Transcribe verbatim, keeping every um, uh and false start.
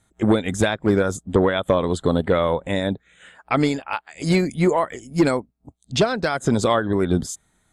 it went exactly the, the way I thought it was going to go. And I mean, I, you, you are, you know, John Dodson is arguably the